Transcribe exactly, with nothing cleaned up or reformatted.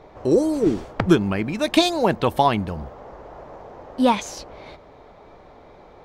Oh, then maybe the king went to find them. Yes.